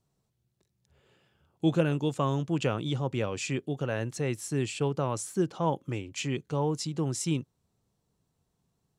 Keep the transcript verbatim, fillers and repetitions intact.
乌克兰国防部长一号表示，乌克兰再次收到四套美制高机动性